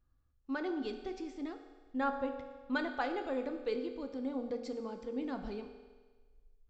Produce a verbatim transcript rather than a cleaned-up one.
మనం ఎంత చేసినా నా పెట్ మన పైన పడటం పెరిగిపోతూనే ఉండొచ్చని మాత్రమే నా భయం.